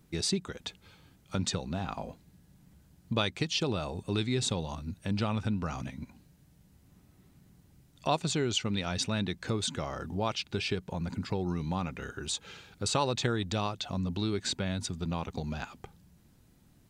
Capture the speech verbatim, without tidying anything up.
a secret. Until now. By Kit Shellel, Olivia Solon, and Jonathan Browning. Officers from the Icelandic Coast Guard watched the ship on the control room monitors, a solitary dot on the blue expanse of the nautical map.